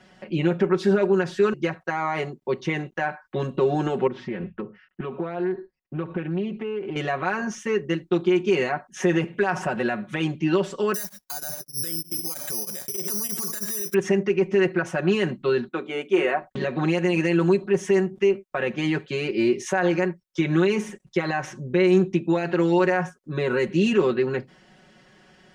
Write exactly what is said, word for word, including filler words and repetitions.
y nuestro proceso de vacunación ya estaba en ochenta punto uno por ciento, lo cual nos permite el avance del toque de queda. Se desplaza de las veintidós horas a las veinticuatro horas. Esto es muy importante tener presente, que este desplazamiento del toque de queda, la comunidad tiene que tenerlo muy presente para aquellos que eh, salgan, que no es que a las veinticuatro horas me retiro de un